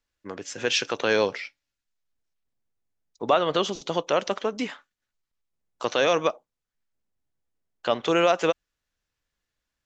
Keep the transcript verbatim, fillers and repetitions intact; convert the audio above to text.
ما بتسافرش كطيار. وبعد ما توصل تاخد طيارتك توديها كطيار بقى. كان طول الوقت بقى